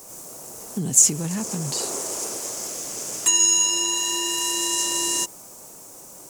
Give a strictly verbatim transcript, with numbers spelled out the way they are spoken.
And let's see what happens.